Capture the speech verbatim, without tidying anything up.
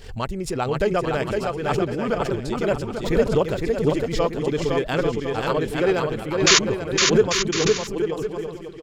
মাটি নিচে লাঙলটাই যাবে না, একটাই যাবে না, আসলে মূল ব্যাপারটা হচ্ছে সেটা তো দরকার, সেটা কি হচ্ছে কৃষক, ওদের সঙ্গে আমাদের ফিগারে আমাদের ফিগারে ওদের মাঝে যদি ওদের মাঝে